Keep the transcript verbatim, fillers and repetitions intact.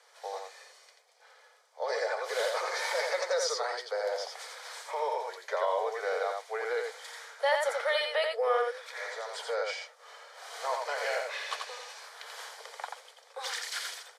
Oh, oh yeah, look at that. That's a nice bass. Holy cow, look at that. What do you think? That's a pretty big one. He's on his fish. No, not yet.